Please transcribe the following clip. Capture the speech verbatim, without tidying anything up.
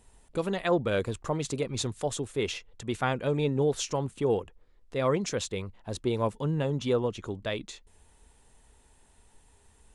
Governor Elberg has promised to get me some fossil fish to be found only in North Strom Fjord. They are interesting as being of unknown geological date.